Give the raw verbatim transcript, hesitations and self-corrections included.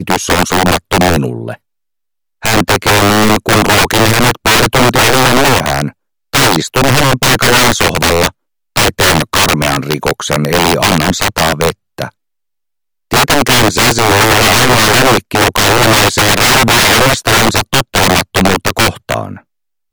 merkitys on suunnattu minulle. Hän tekee niin, kun ruokin hänet puoli tuntia liian myöhään, tai istun hänen paikallaan sohvalla, tai teen karmean rikoksen, eli annan sataa vettä. Tietenkään Zazie ei ole ainoa hävikki, joka ilmaisee raivoa omistajansa tottelemattomuutta kohtaan.